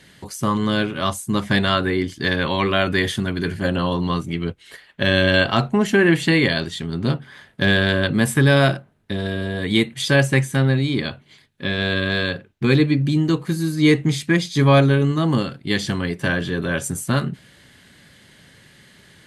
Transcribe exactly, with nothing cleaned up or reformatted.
doksanlar aslında fena değil. Ee, oralarda yaşanabilir, fena olmaz gibi. Ee, aklıma şöyle bir şey geldi şimdi de. Ee, mesela e, yetmişler seksenler iyi ya. Ee, böyle bir bin dokuz yüz yetmiş beş civarlarında mı yaşamayı tercih edersin sen?